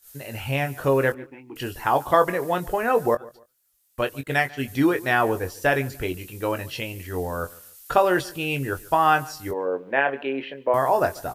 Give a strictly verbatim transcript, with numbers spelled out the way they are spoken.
and hand code everything, which is how Carbonate one point oh works. But you can actually do it now with a settings page. You can go in and change your color scheme, your fonts, your navigation bar, all that stuff.